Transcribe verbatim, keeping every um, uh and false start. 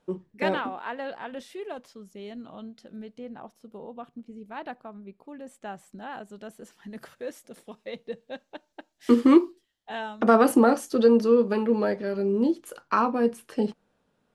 Genau, Ja. alle, alle Schüler zu sehen und mit denen auch zu beobachten, wie sie weiterkommen. Wie cool ist das, ne? Also das ist meine größte Freude. Mhm. Ähm, Aber was machst du denn so, wenn du mal gerade nichts arbeitstechnisch